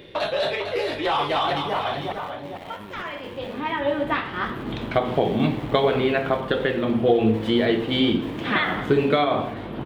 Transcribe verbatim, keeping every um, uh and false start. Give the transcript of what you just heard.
หยอกหยอกหยอกหยอกอะไรเด่นๆให้เราได้รู้จักคะครับผมก็วันนี้นะครับจะเป็นลำโพง จี ไอ พี ซึ่งก็